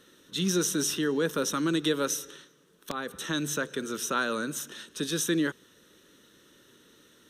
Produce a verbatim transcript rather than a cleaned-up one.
Jesus is here with us. I'm going to give us five, ten seconds of silence to just in your